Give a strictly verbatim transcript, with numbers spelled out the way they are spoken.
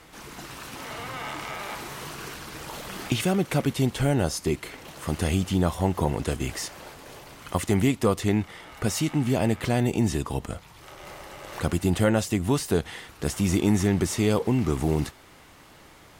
Ich war mit Kapitän Turner Stick von Tahiti nach Hongkong unterwegs. Auf dem Weg dorthin passierten wir eine kleine Inselgruppe. Kapitän Turner Stick wusste, dass diese Inseln bisher unbewohnt